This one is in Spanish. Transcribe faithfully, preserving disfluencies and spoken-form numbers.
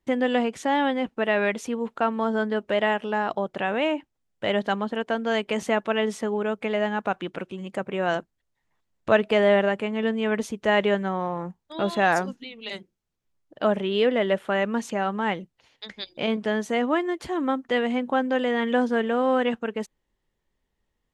haciendo los exámenes para ver si buscamos dónde operarla otra vez, pero estamos tratando de que sea por el seguro que le dan a papi por clínica privada, porque de verdad que en el universitario no, o No, es sea, horrible. horrible, le fue demasiado mal. Ujú. Entonces, bueno, chama, de vez en cuando le dan los dolores porque